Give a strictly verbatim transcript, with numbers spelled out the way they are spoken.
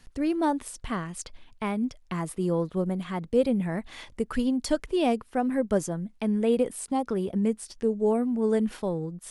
Three months passed, and, as the old woman had bidden her, the queen took the egg from her bosom and laid it snugly amidst the warm woolen folds.